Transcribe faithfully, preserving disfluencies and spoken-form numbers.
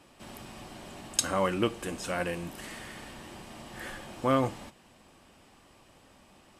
how it looked inside, and well,